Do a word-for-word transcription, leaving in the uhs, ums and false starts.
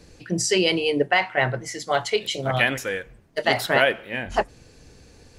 You can see any in the background, but this is my teaching library. I can see it. The background. Looks great, yeah.